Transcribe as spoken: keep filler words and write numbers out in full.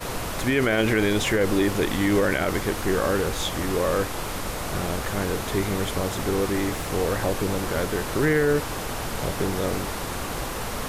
To be a manager in the industry, I believe that you are an advocate for your artists. You are uh, kind of taking responsibility for helping them guide their career, helping them